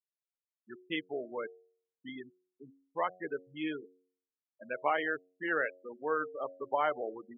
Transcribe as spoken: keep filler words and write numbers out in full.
your people would be instructed of you, and that by your Spirit, the words of the Bible would be